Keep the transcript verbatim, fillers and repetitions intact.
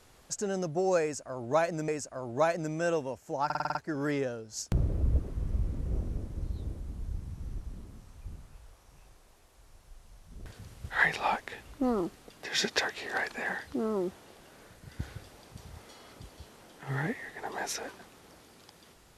Justin and the boys are right in the maze, are right in the middle of a flock of Rios. All right, look. Mm. There's a turkey right there. Mm. All right, you're gonna miss it.